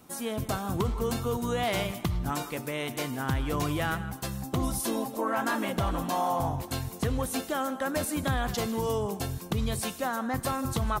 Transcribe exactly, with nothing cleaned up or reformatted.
Siepa wukunku we nanke bede na yoya usu kurana me dono mo te musika nka mesida ya chenu minya sika metanto